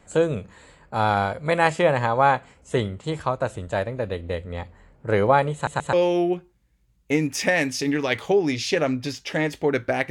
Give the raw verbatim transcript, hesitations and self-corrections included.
ซึ่งไม่น่าเชื่อนะฮะว่าสิ่งที่เขาตัดสินใจตั้งแต่เด็กๆเนี่ยหรือว่านิสัย so intense and you're like holy shit I'm just transported back